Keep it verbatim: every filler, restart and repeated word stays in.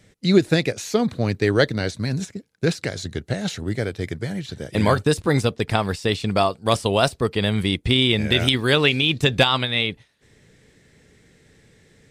you would think at some point they recognized, man, this this guy's a good passer. We got to take advantage of that. And Mark, know? This brings up the conversation about Russell Westbrook and M V P, and yeah. did he really need to dominate